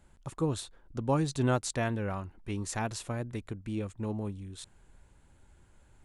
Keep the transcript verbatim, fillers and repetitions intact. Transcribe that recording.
Of course, the boys do not stand around, being satisfied they could be of no more use.